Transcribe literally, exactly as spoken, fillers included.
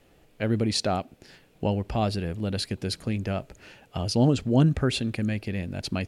Everybody stop while we're positive. Let us get this cleaned up. Uh, as long as one person can make it in, that's my